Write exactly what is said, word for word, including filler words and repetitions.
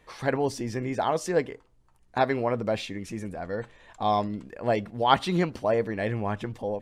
incredible season. He's honestly like having one of the best shooting seasons ever. Um, like watching him play every night and watch him pull up